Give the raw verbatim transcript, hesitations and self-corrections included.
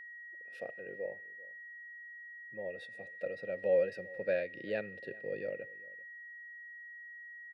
fan är det var manusförfattare och sådär var liksom på väg igen typ att göra det.